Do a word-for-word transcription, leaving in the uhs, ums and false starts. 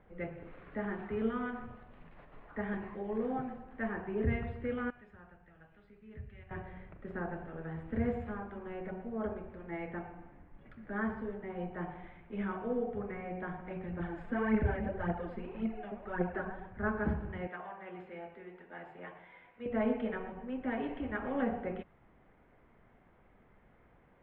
tähän tilaan, tähän oloon, tähän vireystilaan. Te saatatte olla tosi virkeänä, te saatatte olla vähän stressaantuneita, kuormittuneita, väsyneitä, ihan uupuneita, ehkä vähän sairaita tai tosi innokkaita, rakastuneita, onnellisia ja tyytyväisiä. Mitä ikinä, mutta mitä ikinä olettekin.